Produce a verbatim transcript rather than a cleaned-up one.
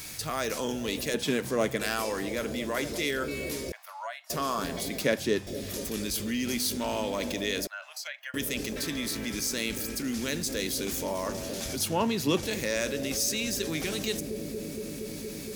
tide only, catching it for like an hour. You got to be right there at the right times to catch it when it's really small like it is. Now, it looks like everything continues to be the same through Wednesday so far. But Swami's looked ahead and he sees that we're going to get